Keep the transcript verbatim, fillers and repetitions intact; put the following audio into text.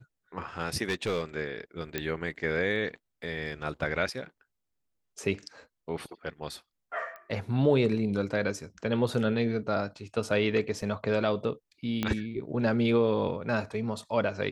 Ajá, sí, de hecho, donde, donde yo me quedé en Altagracia, Sí, uf, hermoso. es muy lindo Altagracia. Tenemos una anécdota chistosa ahí de que se nos quedó el auto y un amigo, nada, estuvimos horas ahí.